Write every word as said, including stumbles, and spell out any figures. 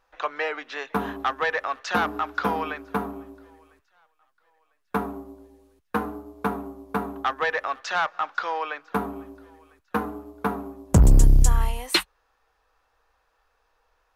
Come Mary J, I'm ready on top, I'm calling. I'm ready on top, I'm calling. Matthias.